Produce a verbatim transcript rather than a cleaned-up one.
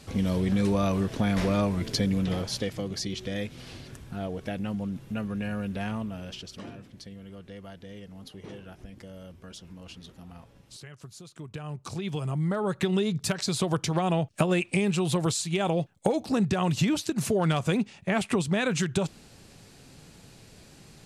You know, we knew uh, we were playing well. We were continuing to stay focused each day. Uh, with that number number narrowing down, uh, it's just a matter of continuing to go day by day. And once we hit it, I think a burst of emotions will come out. San Francisco down Cleveland. American League, Texas over Toronto. L A Angels over Seattle. Oakland down Houston four nothing. Astros manager Dustin